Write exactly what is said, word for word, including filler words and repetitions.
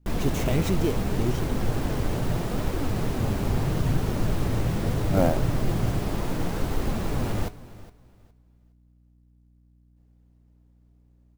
是全世界流行的。对。